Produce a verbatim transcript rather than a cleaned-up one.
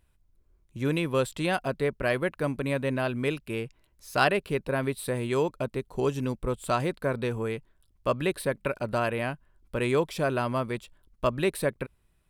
ਯੂਨੀਵਰਸਿਟੀਆਂ ਅਤੇ ਪ੍ਰਾਈਵੇਟ ਕੰਪਨੀਆਂ ਦੇ ਨਾਲ ਮਿਲ ਕੇ ਸਾਰੇ ਖੇਤਰਾਂ ਵਿੱਚ ਸਹਿਯੋਗ ਅਤੇ ਖੋਜ ਨੂੰ ਪ੍ਰੋਤਸਾਹਿਤ ਕਰਦੇ ਹੋਏ ਪਬਲਿਕ ਸੈਕਟਰ ਅਦਾਰਿਆਂ, ਪ੍ਰਯੋਗਸ਼ਾਲਾਵਾਂ ਵਿੱਚ ਪਬਲਿਕ ਸੈਕਟਰ